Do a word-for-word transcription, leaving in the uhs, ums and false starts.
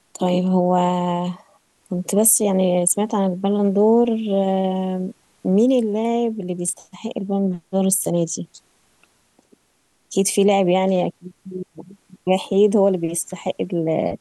طيب هو كنت بس يعني سمعت عن البالون دور. آه، مين اللاعب اللي بيستحق البالون دور السنة دي؟ أكيد في لاعب يعني أكيد وحيد هو اللي بيستحق